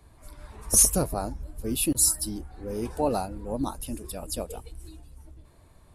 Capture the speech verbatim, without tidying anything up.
斯特凡·维逊斯基为波兰罗马天主教教长。